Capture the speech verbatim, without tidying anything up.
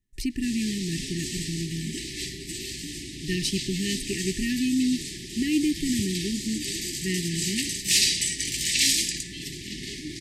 Připravila Martina Urbanová. Další pohádky a vyprávění najdete na mém blogu w w w